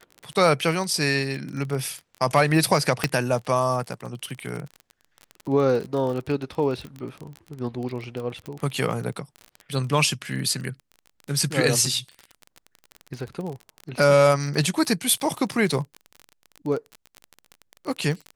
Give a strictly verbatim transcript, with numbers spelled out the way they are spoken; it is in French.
Pour toi, la pire viande, c'est le bœuf. Enfin, parmi les trois, parce qu'après, t'as le lapin, t'as plein d'autres trucs. euh. Ouais, non, la période des trois, ouais, c'est le bœuf. Hein. La viande rouge en général, c'est pas ouf. Ok, ouais, d'accord. Viande blanche, c'est plus... c'est mieux. Même c'est plus Ouais, un peu. healthy. Exactement. Healthy. Euh, et du coup, t'es plus porc que poulet, toi? Ouais. Ok.